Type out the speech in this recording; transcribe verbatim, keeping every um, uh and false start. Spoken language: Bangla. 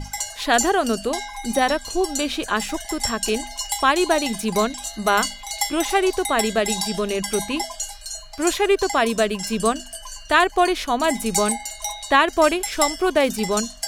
সাধারণত যারা খুব বেশি আসক্ত থাকেন পারিবারিক জীবন বা প্রসারিত পারিবারিক জীবনের প্রতি, প্রসারিত পারিবারিক জীবন, তারপরে সমাজ জীবন, তারপরে সম্প্রদায় জীবন।